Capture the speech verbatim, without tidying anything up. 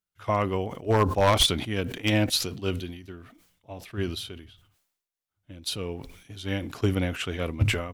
Chicago or Boston. He had aunts that lived in either all three of the cities. And so his aunt in Cleveland actually had him a job.